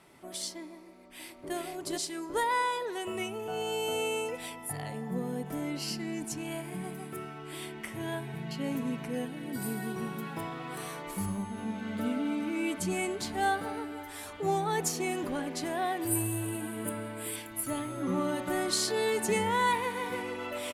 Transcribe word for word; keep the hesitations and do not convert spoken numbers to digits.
都只是为了你，在我的世界刻着一个你，风雨兼程，我牵挂着你，在我的世界